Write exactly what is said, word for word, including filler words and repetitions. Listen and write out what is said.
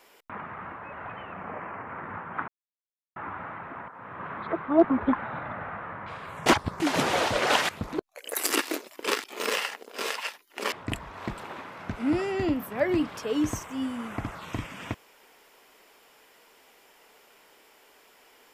Mmm, very tasty.